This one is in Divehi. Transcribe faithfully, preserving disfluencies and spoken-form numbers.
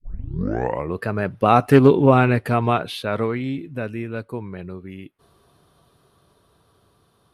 ރޯޅުކަމެއް ބާތިލުވާނެކަމަށް ޝަރުޢީ ދަލީލަކުން މެނުވީ